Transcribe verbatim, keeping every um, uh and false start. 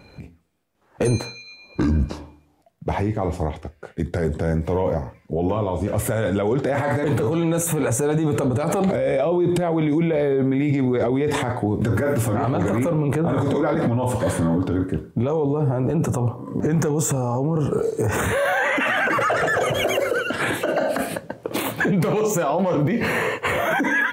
انت انت بحييك على صراحتك، انت انت انت رائع والله العظيم. اصل لو قلت اي حاجه تانية انت كل الناس في الاسئله دي بتعطل قوي بتاع واللي يقول يجي او يضحك و... ده بجد صريح. عملت اكتر من كده. انا كنت اقول عليك منافق اصلا لو قلت غير كده. لا والله انت طبعا انت بص يا عمر انت بص يا عمر دي